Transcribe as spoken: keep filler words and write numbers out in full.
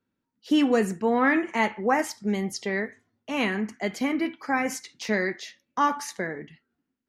He was born at Westminster and attended Christ Church, Oxford.